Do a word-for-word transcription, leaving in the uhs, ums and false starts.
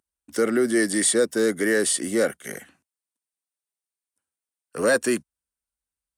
Интерлюдия десятая. Грязь яркая. В этой